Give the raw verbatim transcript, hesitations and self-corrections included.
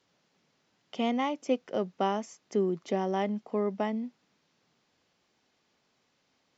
Can I Take A Bus to Jalan Korban